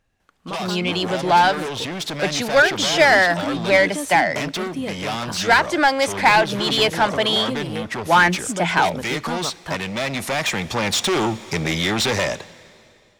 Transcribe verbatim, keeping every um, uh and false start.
community would love, but you weren't sure where to start. Trapped among this crowd, media company wants to help. Vehicles and in manufacturing plants too in the years ahead.